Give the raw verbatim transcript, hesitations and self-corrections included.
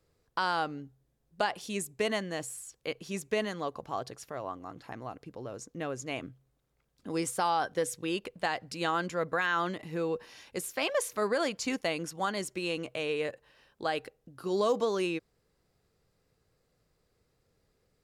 Um, but he's been in this, he's been in local politics for a long, long time. A lot of people knows, know his name. We saw this week that Deondra Brown, who is famous for really two things. One is being a like globally